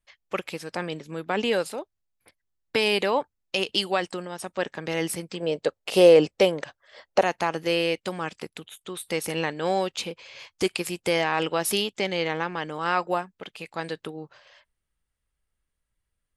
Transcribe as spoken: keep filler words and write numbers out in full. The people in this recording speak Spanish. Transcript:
porque eso también es muy valioso, pero eh, igual tú no vas a poder cambiar el sentimiento que él tenga. Tratar de tomarte tus, tus tés en la noche, de que si te da algo así, tener a la mano agua, porque cuando tú